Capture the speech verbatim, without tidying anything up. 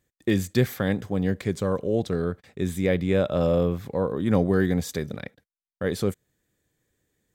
is different when your kids are older is the idea of, or, you know, where you're going to stay the night, right? So if